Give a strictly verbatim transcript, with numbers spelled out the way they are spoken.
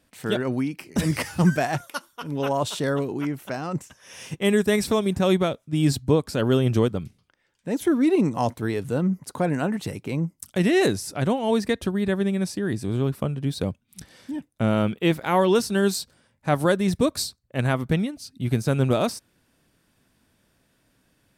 for yep. a week and come back and we'll all share what we've found. Andrew, thanks for letting me tell you about these books. I really enjoyed them. Thanks for reading all three of them. It's quite an undertaking. It is. I don't always get to read everything in a series. It was really fun to do so. Yeah. Um, if our listeners have read these books and have opinions, you can send them to us.